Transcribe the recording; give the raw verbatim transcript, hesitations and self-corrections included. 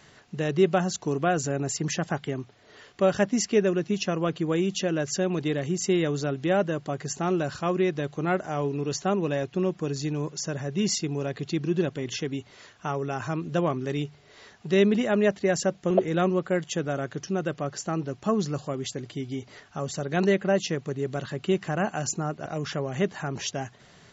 د دې بحث کوربه زه نسیم شفق یم. په ختیځ کې دولتي چارواکي وایي چې له څه مودې راهیسې یو ځل بیا د پاکستان له خاورې د کونړ او نورستان ولایتونو پر ځینو سرحدي سیمو راکټي بریدونه پیل شوي او لا هم دوام لري. د ملي امنیت ریاست پرون اعلان وکړ چې د راکټونه د پاکستان د پوځ لخوا ویشتل کیږي او څرګنده کړه چې په دې برخه کې کره اسناد او شواهد هم شته.